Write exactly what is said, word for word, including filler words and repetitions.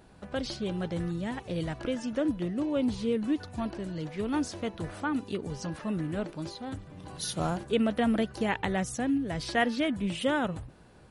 Parchie Madania, elle est la présidente de l'O N G Lutte contre les violences faites aux femmes et aux enfants mineurs. Bonsoir. Bonsoir. Et Madame Rekia Alassane, la chargée du genre